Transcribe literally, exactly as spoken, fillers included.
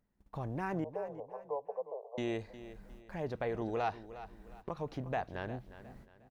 ก่อนหน้านี้ใครจะไปรู้ล่ะว่าเขาคิดแบบนั้น